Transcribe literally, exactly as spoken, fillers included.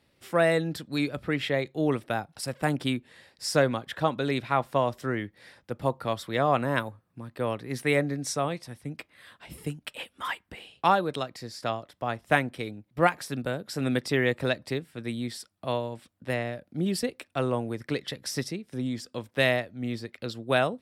friend. We appreciate all of that. So thank you so much. Can't believe how far through the podcast we are now. My God, is the end in sight? I think, I think it might be. I would like to start by thanking Braxton Burks and the Materia Collective for the use of their music, along with Glitch X City for the use of their music as well.